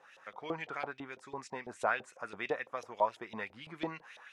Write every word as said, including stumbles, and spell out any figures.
Kohlenhydrate, die wir zu uns nehmen, ist Salz also weder etwas, woraus wir Energie gewinnen,